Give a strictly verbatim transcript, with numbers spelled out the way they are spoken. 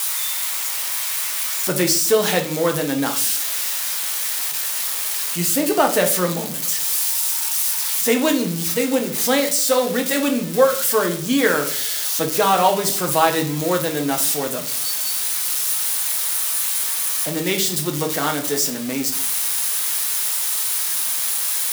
but they still had more than enough. You think about that for a moment. They wouldn't, they wouldn't plant, sow, reap, they wouldn't work for a year, but God always provided more than enough for them. And the nations would look on at this in amazement.